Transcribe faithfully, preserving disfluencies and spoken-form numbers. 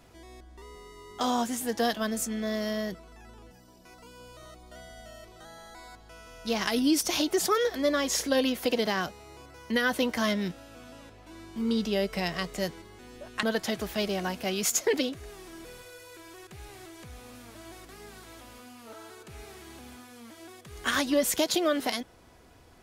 Oh, this is the dirt one, isn't it? Yeah, I used to hate this one, and then I slowly figured it out. Now I think I'm mediocre at it. I'm not a total failure like I used to be. Ah, you were sketching one fan.